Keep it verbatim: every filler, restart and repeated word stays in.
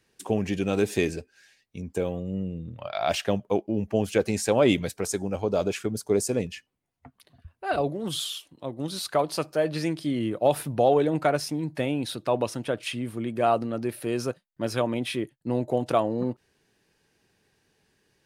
escondido na defesa. Então, acho que é um, um ponto de atenção aí, mas para a segunda rodada acho que foi uma escolha excelente. É, alguns, alguns scouts até dizem que off-ball ele é um cara assim intenso, tal, bastante ativo, ligado na defesa, mas realmente num contra um